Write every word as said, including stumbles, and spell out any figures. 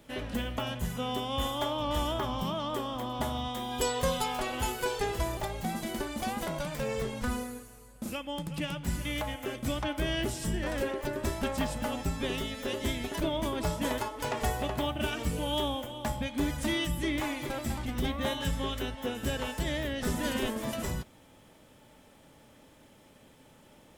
غمم کم نینم کنه بشته تو چشمون بیمنی کاشته بکن رحمم بگو چیزی که لی دل منتظر نشته